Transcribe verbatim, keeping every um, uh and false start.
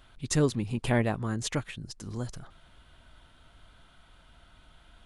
He tells me he carried out my instructions to the letter.